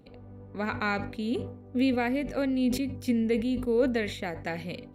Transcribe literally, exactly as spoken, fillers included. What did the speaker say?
वह आपकी विवाहित और निजी जिंदगी को दर्शाता है।